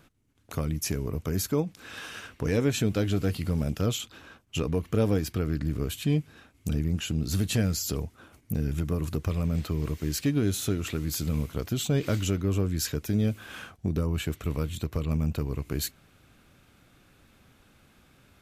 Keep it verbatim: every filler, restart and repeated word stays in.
Koalicję Europejską, pojawia się także taki komentarz, że obok Prawa i Sprawiedliwości największym zwycięzcą wyborów do Parlamentu Europejskiego jest Sojusz Lewicy Demokratycznej, a Grzegorzowi Schetynie udało się wprowadzić do Parlamentu Europejskiego